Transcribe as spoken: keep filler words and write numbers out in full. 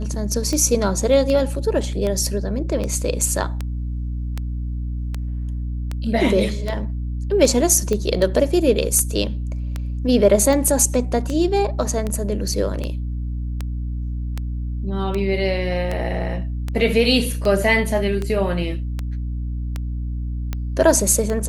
Nel senso, sì, sì, no, se relativa al futuro scegliere assolutamente me stessa. Bene. Invece, invece adesso ti chiedo, preferiresti vivere senza aspettative o senza delusioni? No, vivere... Preferisco senza delusioni. Però se sei senza